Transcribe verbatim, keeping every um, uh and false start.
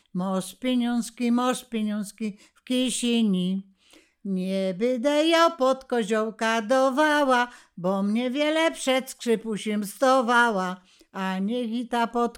Masz pieniążki, masz pieniążki w kieszeni. Nie będę ja pod koziołka dawała, bo mnie wiele przed skrzypusiem stowała, a niech i ta pod